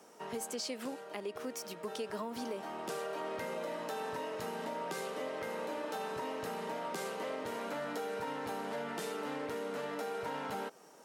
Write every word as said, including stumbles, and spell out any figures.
Restez chez vous, à l'écoute du Bouquet Grandvillais.